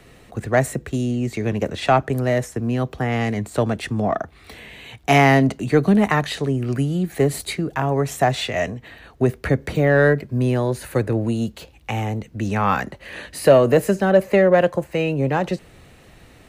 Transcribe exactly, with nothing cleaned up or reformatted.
with recipes. You're going to get the shopping list, the meal plan, and so much more. And you're going to actually leave this two-hour session with prepared meals for the week and beyond. So this is not a theoretical thing. You're not just